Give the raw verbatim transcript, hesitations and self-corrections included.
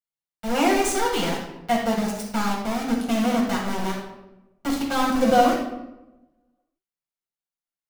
Where is Sylvia? Echoed Missus Crawford, who came in at that moment. Has she gone to the boat?